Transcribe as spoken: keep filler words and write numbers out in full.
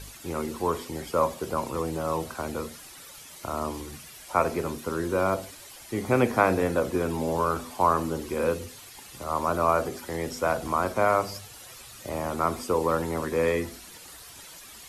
you know, your horse and yourself that don't really know kind of um, how to get them through that, you're going to kind of end up doing more harm than good. Um, I know I've experienced that in my past, and I'm still learning every day.